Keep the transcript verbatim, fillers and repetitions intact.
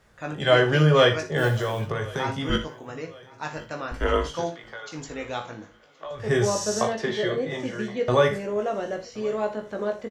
You know, I really liked Aaron Jones, but I think he was his soft tissue injury. I like